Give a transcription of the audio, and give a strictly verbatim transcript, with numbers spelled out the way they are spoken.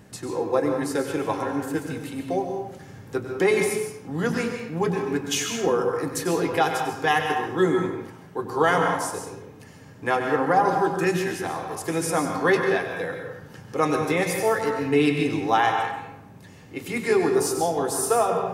to a wedding reception of one hundred fifty people, the bass really wouldn't mature until it got to the back of the room where grandma's sitting. Now you're gonna rattle her dentures out. It's gonna sound great back there, but on the dance floor, it may be lagging. If you go with a smaller sub,